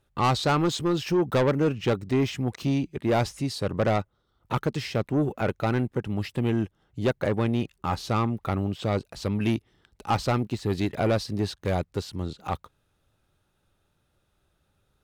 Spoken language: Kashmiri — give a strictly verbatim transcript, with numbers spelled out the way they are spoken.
آسامس منٛز چھُ گورنر جگدیش مُکھی ریاستی سربراہ، اکھ ہتھ شتۄہُ ارکانن پٮ۪ٹھ مُشتمل یک ایوانی آسام قونوٗن ساز اسمبلی، تہٕ آسام کِس وزیر اعلیٰ سٕنٛدِس قیادتس منٛز اکھ